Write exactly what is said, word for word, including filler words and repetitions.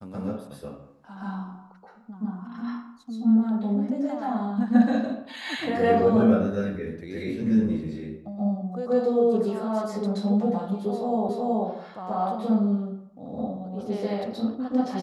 상관없어. 아 그렇구나. 아 정말 너무 힘들다. 그게 도움을 그래도 받는다는 게 되게 힘든 일이지. 어 어 그래도 그래도 네가 네가 지금 지금 정보 정보 많이 많이 줘서 줘서 나 나 좀 좀 어 어 이제 이제 좀 좀 한번 한번 다시